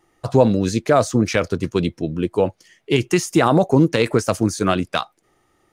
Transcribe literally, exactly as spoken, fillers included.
la tua musica su un certo tipo di pubblico e testiamo con te questa funzionalità.